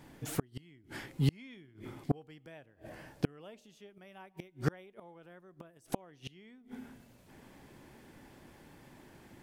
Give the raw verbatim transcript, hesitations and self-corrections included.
for you. You will be better. The relationship may not get great or whatever, but as far as you,